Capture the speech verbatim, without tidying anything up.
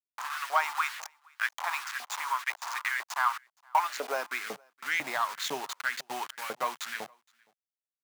away win at Kennington, two one victors at Erith Town. Hollands and Blair beat a really out of sorts Cray Sports by a goal to nil.